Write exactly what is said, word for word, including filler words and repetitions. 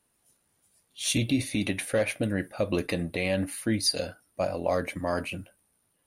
She defeated freshman Republican Dan Frisa by a large margin.